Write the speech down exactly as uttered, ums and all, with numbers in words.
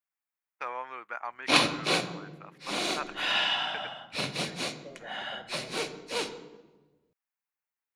Tamamdır. Ben Amerika'da görüyorum etrafta.